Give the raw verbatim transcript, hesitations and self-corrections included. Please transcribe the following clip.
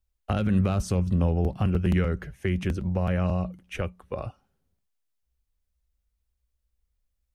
Ivan Vasov's novel Under the Yoke features Byar Chukva.